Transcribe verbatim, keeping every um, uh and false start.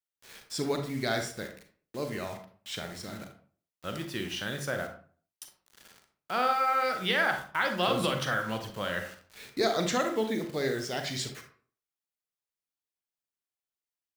So what do you guys think? Love y'all. Shiny side up. Love you too. Shiny side up. Uh, yeah. I love the Uncharted multiplayer. Yeah, Uncharted multiplayer is actually surprising.